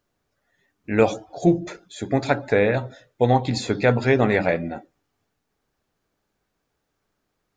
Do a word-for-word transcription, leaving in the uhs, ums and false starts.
Leurs croupes se contractèrent pendant qu'ils se cabraient dans les rênes.